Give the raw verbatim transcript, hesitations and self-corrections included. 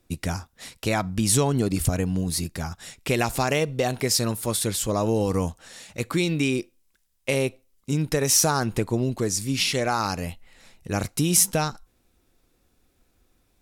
che ha bisogno di fare musica, che la farebbe anche se non fosse il suo lavoro, e quindi è interessante comunque sviscerare l'artista